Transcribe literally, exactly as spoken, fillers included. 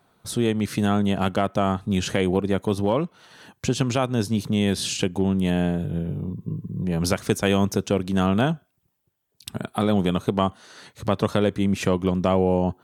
Pasuje mi finalnie Agata niż Hayward jako złol, przy czym żadne z nich nie jest szczególnie, nie wiem, zachwycające czy oryginalne, ale mówię, no chyba, chyba trochę lepiej mi się oglądało